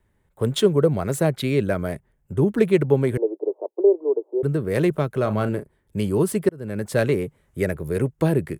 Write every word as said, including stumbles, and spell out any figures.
கொஞ்சம் கூட மனசாட்சியே இல்லாம டூப்ளிகேட் பொம்மைகள விக்கிற சப்ளையர்களோட சேர்ந்து வேலை பார்க்கலாமான்னு நீ யோசிக்கிறத நினைச்சாலே எனக்கு வெறுப்பா இருக்கு.